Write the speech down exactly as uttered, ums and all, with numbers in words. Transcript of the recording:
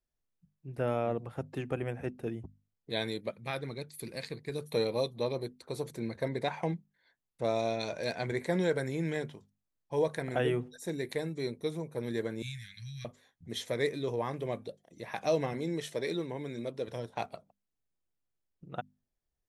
ده ما خدتش بالي من الحتة دي. يعني ب- بعد ما جت في الاخر كده الطيارات ضربت قصفت المكان بتاعهم، فامريكان ويابانيين ماتوا. هو كان من ضمن ايوه. الناس اللي كان بينقذهم كانوا اليابانيين. يعني هو مش فارق له، هو عنده مبدأ يحققه مع مين، مش فارق له، المهم ان المبدأ بتاعه يتحقق.